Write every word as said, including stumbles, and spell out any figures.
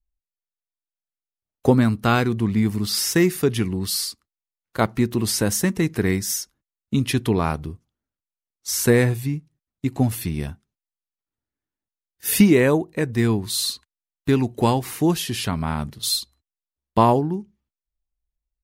Comentário do livro Ceifa de Luz, capítulo sessenta e três, intitulado Serve e Confia. Fiel é Deus, pelo qual fostes chamados. Paulo,